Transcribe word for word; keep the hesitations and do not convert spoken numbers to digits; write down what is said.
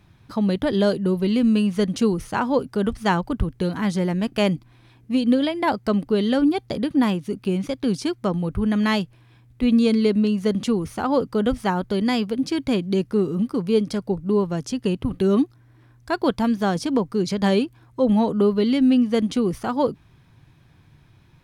không mấy thuận lợi đối với Liên minh Dân chủ Xã hội Cơ đốc giáo của Thủ tướng Angela Merkel. Vị nữ lãnh đạo cầm quyền lâu nhất tại nước này dự kiến sẽ từ chức vào mùa thu năm nay. Tuy nhiên, Liên minh Dân chủ Xã hội Cơ đốc giáo tới nay vẫn chưa thể đề cử ứng cử viên cho cuộc đua vào chiếc ghế thủ tướng. Các cuộc thăm dò trước bầu cử cho thấy ủng hộ đối với Liên minh Dân chủ Xã hội